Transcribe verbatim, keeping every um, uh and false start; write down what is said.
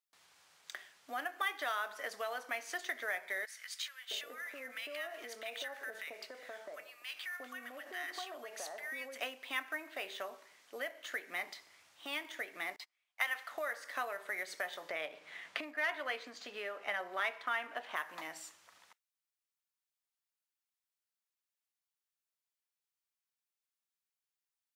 One of my jobs, as well as my sister directors, is to ensure your makeup is picture perfect. When you make your appointment with us, you will experience a pampering facial, lip treatment, hand treatment, and of course, color for your special day. Congratulations to you and a lifetime of happiness.